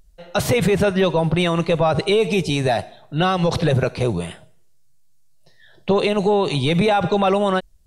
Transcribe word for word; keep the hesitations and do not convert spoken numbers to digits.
अस्सी फीसद जो कंपनियां उनके पास एक ही चीज़ है, नाम मुख्तलिफ रखे हुए हैं। तो इनको ये भी आपको मालूम होना